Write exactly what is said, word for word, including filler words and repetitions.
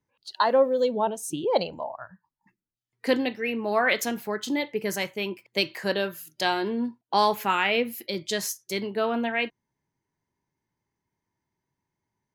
I don't really want to see anymore. Couldn't agree more. It's unfortunate because I think they could have done all five. It just didn't go in the right.